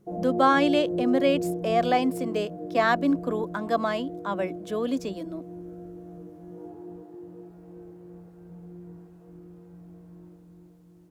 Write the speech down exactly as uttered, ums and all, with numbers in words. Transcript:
ദുബായിലെ Emirates എയർലൈൻസിന്റെ cabin crew അംഗമായി അവൾ ജോലി ചെയ്യുന്നു.